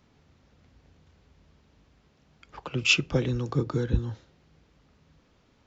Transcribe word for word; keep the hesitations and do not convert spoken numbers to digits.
включи полину гагарину